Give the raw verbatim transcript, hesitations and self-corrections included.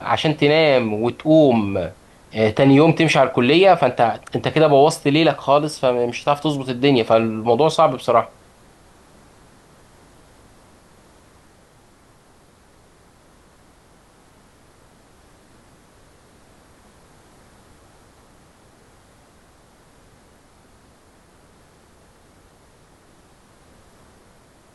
عشان تنام وتقوم آه، تاني يوم تمشي على الكليه، فانت انت كده بوظت ليلك خالص، فمش هتعرف تظبط الدنيا، فالموضوع صعب بصراحه.